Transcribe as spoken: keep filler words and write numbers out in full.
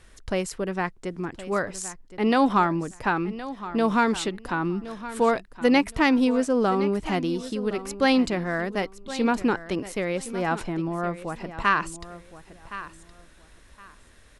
place would have acted much worse, and no harm would come. No harm should come, for the next time he was alone with Hetty, he would explain to her that she must not think seriously of him or of what had passed.